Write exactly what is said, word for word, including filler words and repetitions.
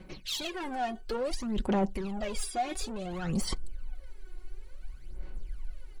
chegando a dois mil e quatro, das sete milhões.